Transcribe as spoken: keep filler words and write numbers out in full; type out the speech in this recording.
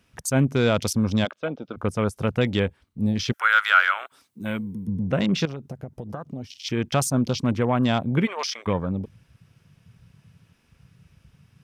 akcenty, a czasem już nie akcenty, tylko całe strategie się pojawiają. Wydaje mi się, że taka podatność czasem też na działania greenwashingowe, no bo